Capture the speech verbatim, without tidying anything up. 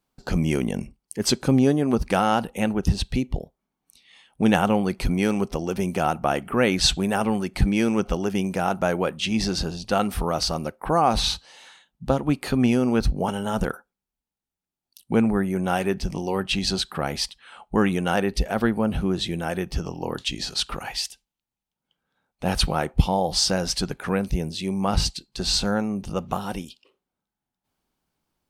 communion. It's a communion with God and with his people. We not only commune with the living God by grace, we not only commune with the living God by what Jesus has done for us on the cross, but we commune with one another. When we're united to the Lord Jesus Christ, we're united to everyone who is united to the Lord Jesus Christ. That's why Paul says to the Corinthians, you must discern the body.